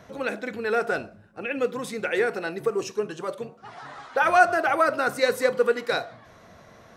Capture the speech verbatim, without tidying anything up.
كم اللي حضرك من لاتن أنا علم دروسين دعياتنا نفل وشكرا لجباتكم دعواتنا دعواتنا سياسية بتفليكا